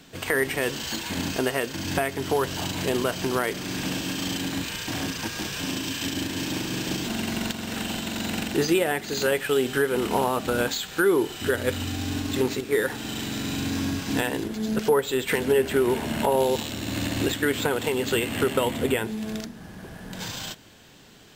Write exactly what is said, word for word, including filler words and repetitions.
carriage head and the head back and forth and left and right. The Z-axis is actually driven off a screw drive, as you can see here, and the force is transmitted through all the screws simultaneously through a belt again.